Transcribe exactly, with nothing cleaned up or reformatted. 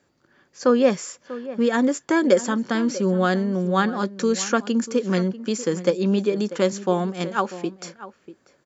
so yes we understand that sometimes you want one or two striking statement pieces that immediately transform an outfit